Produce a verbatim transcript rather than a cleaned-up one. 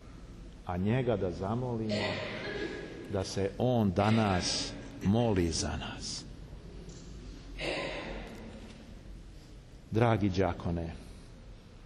A njega da zamolimo da se on danas moli za nas. Dragi đakone,